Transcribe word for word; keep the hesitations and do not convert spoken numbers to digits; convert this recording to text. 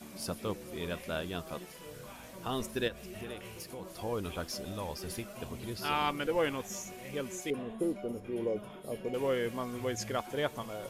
sätta upp i rätt lägen för att hans direkt, direkt skott har ju någon slags lasersikte på krysset. Ja, men det var ju något helt sinnessjukt under fjolåret. Alltså det var ju, man var ju skrattretande